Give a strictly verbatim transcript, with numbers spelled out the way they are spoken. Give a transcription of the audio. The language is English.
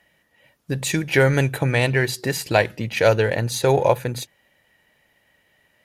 The two German commanders disliked each other and so often